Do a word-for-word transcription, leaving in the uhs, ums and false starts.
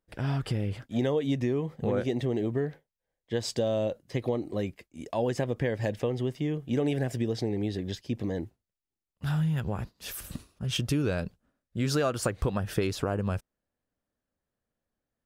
Okay. You know what you do when what? you get into an Uber? Just uh, take one, like, always have a pair of headphones with you. You don't even have to be listening to music. Just keep them in. Oh, yeah. Well, I, I should do that. Usually I'll just, like, put my face right in my